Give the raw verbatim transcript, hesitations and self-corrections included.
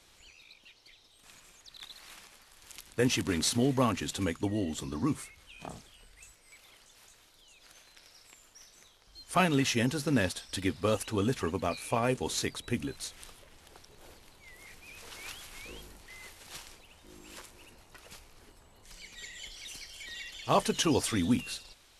Then she brings small branches to make the walls and the roof. Finally, she enters the nest to give birth to a litter of about five or six piglets. After two or three weeks,